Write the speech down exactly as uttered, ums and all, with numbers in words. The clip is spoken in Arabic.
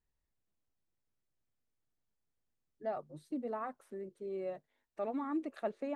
لا بصي، بالعكس انت طالما عندك خلفية